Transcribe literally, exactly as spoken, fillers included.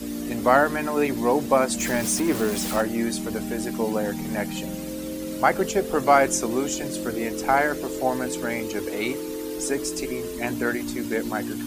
Environmentally robust transceivers are used for the physical layer connection. Microchip provides solutions for the entire performance range of eight, sixteen, and thirty-two bit microcontrollers.